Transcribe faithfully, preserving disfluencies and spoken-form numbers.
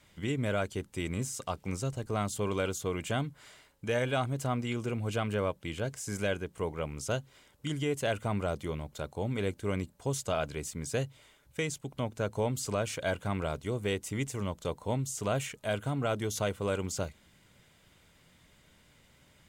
Ve merak ettiğiniz, aklınıza takılan soruları soracağım. Değerli Ahmet Hamdi Yıldırım hocam cevaplayacak. Sizler de programımıza bilgi et erkam radyo nokta com elektronik posta adresimize facebook nokta com slash erkamradyo ve twitter nokta com slash erkamradyo sayfalarımıza